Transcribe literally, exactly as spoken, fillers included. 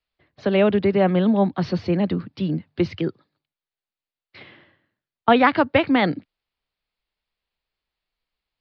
Så laver du det der mellemrum, og så sender du din besked. Og Jakob Beckmann,